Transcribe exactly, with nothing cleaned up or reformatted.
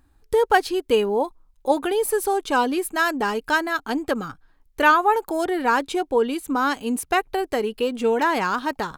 તે પછી તેઓ ઓગણીસસો ચાલીસના દાયકાના અંતમાં ત્રાવણકોર રાજ્ય પોલીસમાં ઇન્સ્પેક્ટર તરીકે જોડાયા હતા.